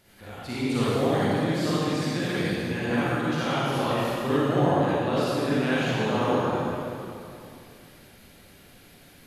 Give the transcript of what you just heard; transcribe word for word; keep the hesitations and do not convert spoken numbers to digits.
Teens are born to do something significant in an African child's life. Learn more at blessed international dot org.